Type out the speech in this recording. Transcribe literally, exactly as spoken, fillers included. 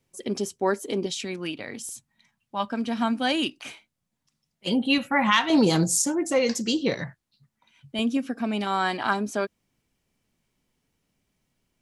into sports industry leaders. Welcome, Jahan Blake. Thank you for having me. I'm so excited to be here. Thank you for coming on. I'm so